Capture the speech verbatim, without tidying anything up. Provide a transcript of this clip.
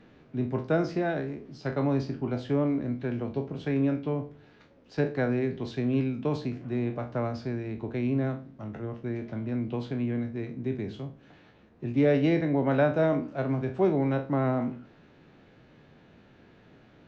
La importancia, eh, sacamos de circulación entre los dos procedimientos cerca de doce mil dosis de pasta base de cocaína, alrededor de también doce millones de, de pesos. El día de ayer en Guamalata, armas de fuego, un arma